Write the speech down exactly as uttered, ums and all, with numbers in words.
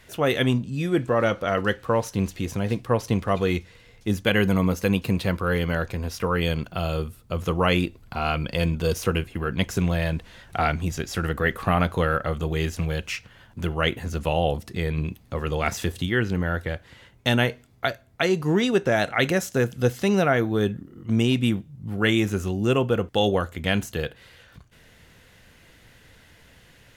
That's why, I mean, you had brought up uh, Rick Perlstein's piece, and I think Perlstein probably is better than almost any contemporary American historian of, of the right um, and the sort of, he wrote Nixonland. Um, he's a, sort of a great chronicler of the ways in which the right has evolved in over the last fifty years in America. And I, I, I agree with that. I guess the, the thing that I would maybe raise as a little bit of bulwark against it